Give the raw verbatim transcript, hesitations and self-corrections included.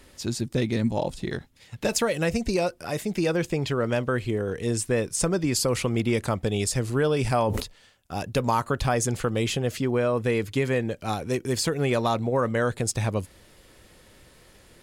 as if they get involved here. That's right. And I think the uh, I think the other thing to remember here is that some of these social media companies have really helped uh, democratize information, if you will. They've given uh, they, they've certainly allowed more Americans to have a